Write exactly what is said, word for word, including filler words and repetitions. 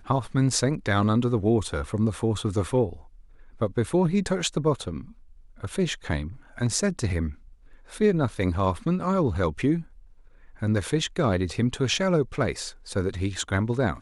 Hoffman sank down under the water from the force of the fall, but before he touched the bottom, a fish came and said to him, "Fear nothing, Hoffman, I will help you." And the fish guided him to a shallow place so that he scrambled out.